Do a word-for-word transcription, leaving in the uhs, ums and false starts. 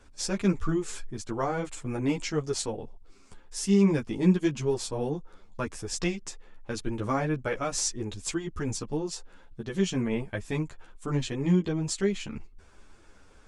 The second proof is derived from the nature of the soul, seeing that the individual soul, like the state, has been divided by us into three principles. The division may, I think, furnish a new demonstration.